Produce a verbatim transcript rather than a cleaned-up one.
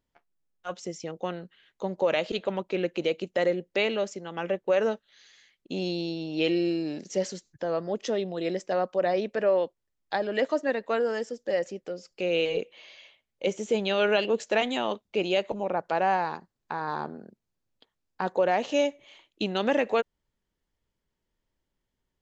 obsesión con, con Coraje y como que le quería quitar el pelo, si no mal recuerdo. Y él se asustaba mucho y Muriel estaba por ahí, pero a lo lejos me recuerdo de esos pedacitos que este señor, algo extraño, quería como rapar a, a, a Coraje y no me recuerdo